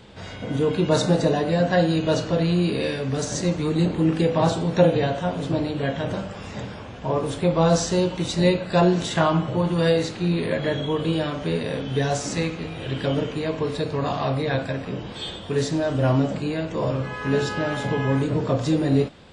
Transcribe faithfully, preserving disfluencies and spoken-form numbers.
जो कि बस में चला गया था। ये बस पर ही बस से ब्यूली पुल के पास उतर गया था, उसमें नहीं बैठा था। और उसके बाद से पिछले कल शाम को जो है इसकी डेड बॉडी यहाँ पे ब्यास से रिकवर किया, पुल से थोड़ा आगे आकर के पुलिस ने बरामद किया। तो और पुलिस ने उसको बॉडी को कब्जे में ले